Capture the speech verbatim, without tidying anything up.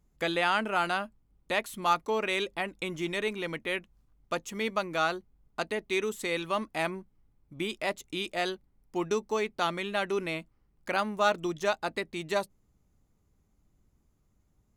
Kalyan Rana Texmaco rail and engineering limited, ਪੱਛਮੀ ਬੰਗਾਲ ਅਤੇ Thiruselvam M, B H E L, ਪੁਡੁਕੋਈ, Tamil Nadu ਨੇ ਕ੍ਰਮਵਾਰ ਦੂਜਾ ਅਤੇ ਤੀਜਾ